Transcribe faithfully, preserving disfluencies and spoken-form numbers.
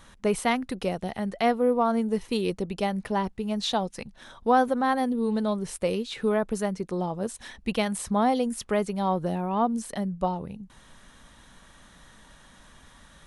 They sang together, and everyone in the theater began clapping and shouting, while the man and woman on the stage, who represented lovers, began smiling, spreading out their arms and bowing.